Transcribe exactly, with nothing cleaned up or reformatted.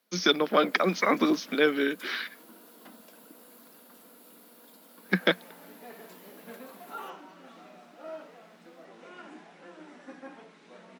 Das ist ja nochmal ein ganz anderes Level.